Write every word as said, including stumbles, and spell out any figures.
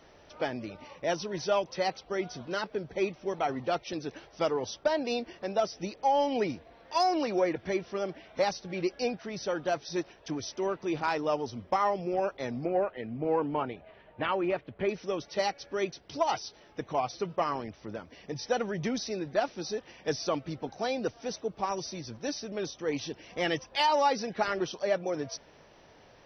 spending. As a result, tax breaks have not been paid for by reductions in federal spending, and thus the only only way to pay for them has to be to increase our deficit to historically high levels and borrow more and more and more money. Now we have to pay for those tax breaks plus the cost of borrowing for them. Instead of reducing the deficit, as some people claim, the fiscal policies of this administration and its allies in Congress will add more than